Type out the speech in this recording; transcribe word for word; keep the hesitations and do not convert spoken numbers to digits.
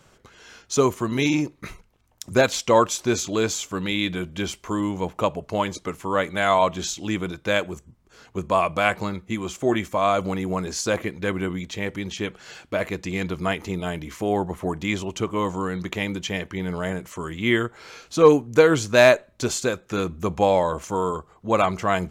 So for me, that starts this list for me to disprove a couple points, but for right now, I'll just leave it at that with with Bob Backlund. He was forty-five when he won his second W W E Championship back at the end of nineteen ninety-four before Diesel took over and became the champion and ran it for a year. So there's that to set the, the bar for what I'm trying